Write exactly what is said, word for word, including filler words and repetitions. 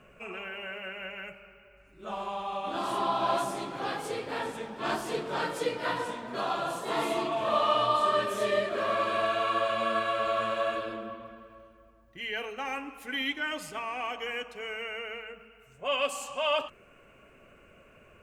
Der Landflieger sagete, was hat